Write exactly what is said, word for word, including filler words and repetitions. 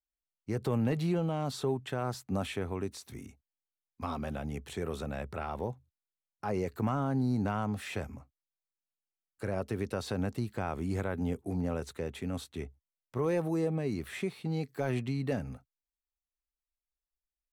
Je to nedílná součást našeho lidství. Máme na ní přirozené právo a je k mání nám všem. Kreativita se netýká výhradně umělecké činnosti. Projevujeme ji všichni každý den.